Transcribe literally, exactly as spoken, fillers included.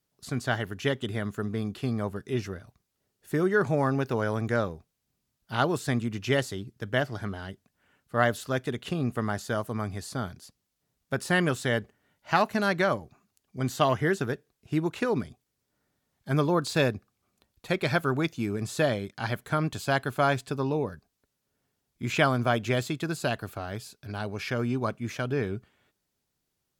since I have rejected him from being king over Israel. Fill your horn with oil and go. I will send you to Jesse, the Bethlehemite, for I have selected a king for myself among his sons." But Samuel said, "How can I go? When Saul hears of it, he will kill me." And the Lord said, "Take a heifer with you and say, I have come to sacrifice to the Lord. You shall invite Jesse to the sacrifice, and I will show you what you shall do.